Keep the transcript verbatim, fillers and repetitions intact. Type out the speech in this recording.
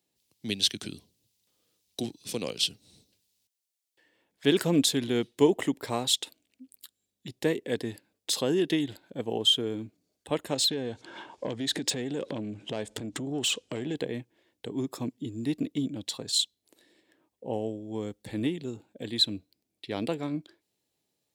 menneskekød. God fornøjelse. Velkommen til Bogklubcast. I dag er det tredje del af vores podcastserie, og vi skal tale om Leif Panduros Øgledage, der udkom i nitten enogtres. Og panelet er ligesom de andre gange.